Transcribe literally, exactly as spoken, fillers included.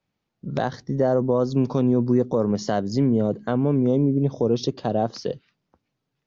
وقتی درو باز میکنی و بوی قرمه سبزی میاد، اما میای میبینی خورش کرفسه.